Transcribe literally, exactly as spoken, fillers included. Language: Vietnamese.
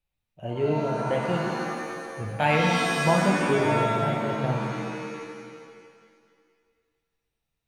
Ở dưới ờ, đây cái miền Tây á, món rất nhiều miền Tây ở trong.